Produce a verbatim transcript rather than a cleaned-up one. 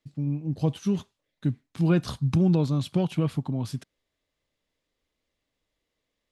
on, on croit toujours que pour être bon dans un sport, tu vois, il faut commencer